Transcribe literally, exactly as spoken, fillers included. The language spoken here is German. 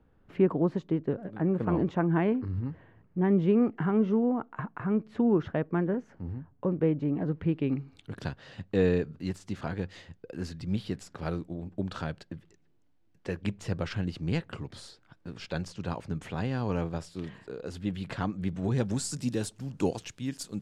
vier große Städte, angefangen genau. in Shanghai, mhm. Nanjing, Hangzhou, Hangzhou schreibt man das, mhm. und Beijing, also Peking. Ja, klar. Äh, jetzt die Frage, also die mich jetzt gerade um, umtreibt, da gibt es ja wahrscheinlich mehr Clubs. Standst du da auf einem Flyer oder was du, also wie, wie kam, wie, woher wusste die, dass du dort spielst und